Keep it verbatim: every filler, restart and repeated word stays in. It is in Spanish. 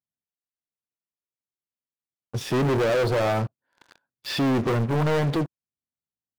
Sí, literal, o sea, si por ejemplo un evento